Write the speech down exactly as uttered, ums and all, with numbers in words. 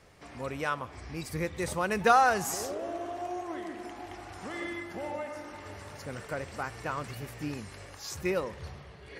Moriyama needs to hit this one and does. It's gonna cut it back down to fifteen. Still